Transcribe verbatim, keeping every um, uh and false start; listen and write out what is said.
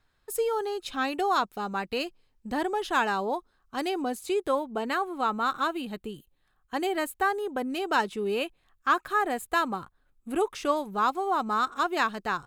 પ્રવાસીઓને છાંયડો આપવા માટે ધર્મશાળાઓ અને મસ્જીદો બનાવવામાં આવી હતી અને રસ્તાની બંને બાજુએ આખા રસ્તામાં વૃક્ષો વાવવામાં આવ્યા હતા.